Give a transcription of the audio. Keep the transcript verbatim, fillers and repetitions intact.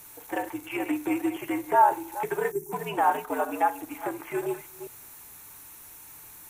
strategia dei paesi occidentali che dovrebbe culminare con la minaccia di sanzioni